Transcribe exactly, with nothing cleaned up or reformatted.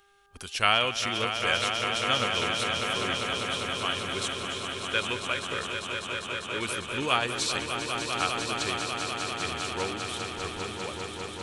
But the child she loved best was none of those in the fine whiskers that looked like her. It was the blue-eyed saint at the top of the table in his robes of purple and white.